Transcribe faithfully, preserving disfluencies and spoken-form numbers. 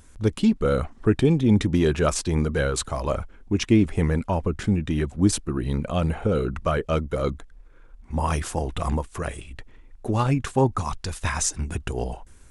The keeper, pretending to be adjusting the bear's collar, which gave him an opportunity of whispering unheard by Uggug, "My fault, I'm afraid. Quite forgot to fasten the door."